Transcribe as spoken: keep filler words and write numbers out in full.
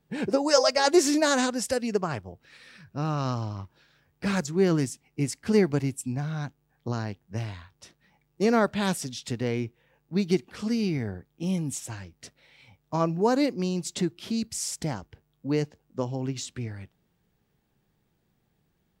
The will of God. This is not how to study the Bible. Ah, God's will is, is clear, but it's not like that. In our passage today, we get clear insight on what it means to keep step with the Holy Spirit.